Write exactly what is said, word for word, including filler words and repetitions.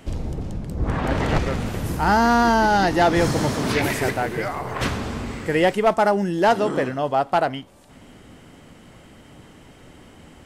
Ah, ya veo cómo funciona ese ataque. Creía que iba para un lado, pero no, va para mí.